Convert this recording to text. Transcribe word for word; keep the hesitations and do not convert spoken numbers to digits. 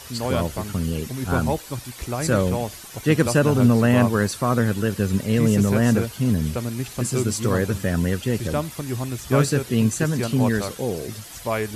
Neuanfang, um, überhaupt noch die kleine so, Chance auf Jacob settled in the land where his father had lived as an alien, the land of Canaan. This is the story of the family of Jacob. Joseph, being seventeen years old,